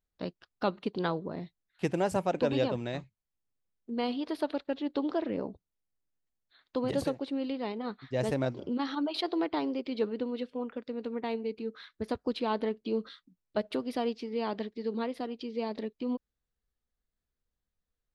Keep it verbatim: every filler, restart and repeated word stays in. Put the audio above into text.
Like कब कितना हुआ है। कितना सफर कर तुम्हें लिया क्या तुमने? पता। मैं ही तो सफर कर रही हूँ, तुम कर रहे हो। तुम्हें तो सब जैसे कुछ मिल ही रहा है ना। मैं जैसे मैं मैं हमेशा तुम्हें टाइम देती हूँ, जब भी तुम मुझे फोन करते हो मैं तुम्हें टाइम देती हूँ। मैं सब कुछ याद रखती हूँ। बच्चों की सारी चीजें याद रखती हूँ, तुम्हारी सारी चीजें याद रखती हूँ।